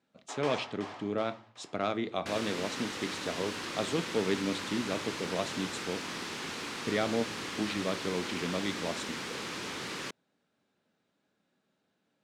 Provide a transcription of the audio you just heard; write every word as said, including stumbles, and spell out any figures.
celá štruktúra správy a hlavne vlastníckych vzťahov a zodpovednosti za toto vlastníctvo priamo užívateľov, čiže nových vlastníkov.